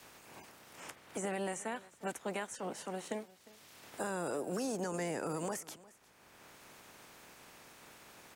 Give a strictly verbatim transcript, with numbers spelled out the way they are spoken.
Isabelle Lasserre, votre regard sur, sur le film? euh, Oui, non mais euh, moi ce qui...